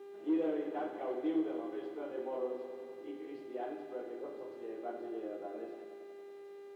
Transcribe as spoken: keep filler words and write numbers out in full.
I de veritat gaudiu de la resta de moros i cristians, perquè tots els que van ser lleidatans